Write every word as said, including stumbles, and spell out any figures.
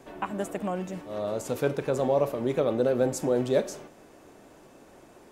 احدث تكنولوجيا؟ آه سافرت كذا مره في امريكا، عندنا ايفنت اسمه ام جي اكس.